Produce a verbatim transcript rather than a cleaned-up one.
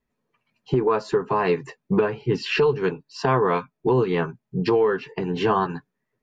He was survived by his children Sarah, William, George and John.